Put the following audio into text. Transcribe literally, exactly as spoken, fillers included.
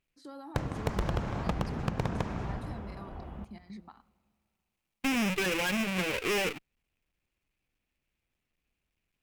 说的话完全没有冬天是吧？嗯，对，完全没有。我